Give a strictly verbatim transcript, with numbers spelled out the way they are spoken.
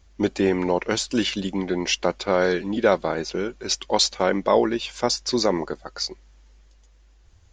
Mit dem nordöstlich liegenden Stadtteil Niederweisel ist Ostheim baulich fast zusammengewachsen.